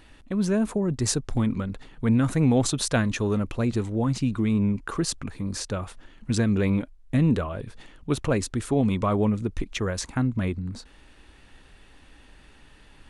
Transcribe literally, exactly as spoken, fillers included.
It was therefore a disappointment when nothing more substantial than a plate of whitey-green, crisp-looking stuff, resembling endive, was placed before me by one of the picturesque handmaidens.